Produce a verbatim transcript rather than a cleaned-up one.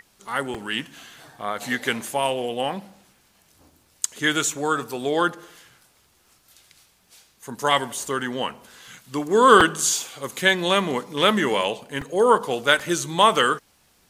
I will read, uh, if you can follow along. Hear this word of the Lord from Proverbs thirty-one. The words of King Lemuel, an oracle that his mother